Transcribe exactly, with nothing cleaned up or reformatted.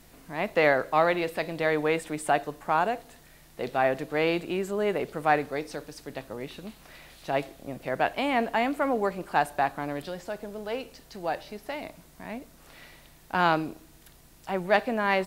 right? They're already a secondary waste recycled product. They biodegrade easily. They provide a great surface for decoration, which I you know, care about. And I am from a working class background originally, so I can relate to what she's saying, right? Um, I recognize